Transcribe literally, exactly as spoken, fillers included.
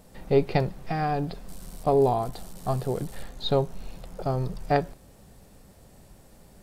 it can add a lot onto it. So um, at